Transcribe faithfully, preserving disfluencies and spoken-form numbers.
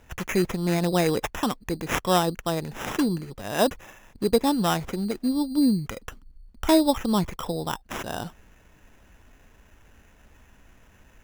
the treating me in a way which cannot be described by any seemly word, you began writing that you were wounded. Pray what am I to call that, sir?"